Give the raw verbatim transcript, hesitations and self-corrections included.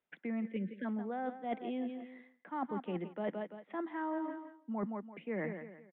experiencing some love that is complicated, but somehow more more pure.